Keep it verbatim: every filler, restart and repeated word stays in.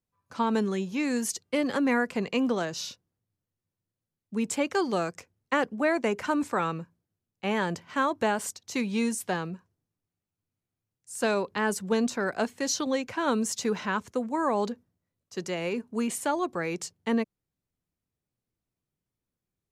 commonly used in American English. We take a look at where they come from and how best to use them. So, as winter officially comes to half the world, today we celebrate an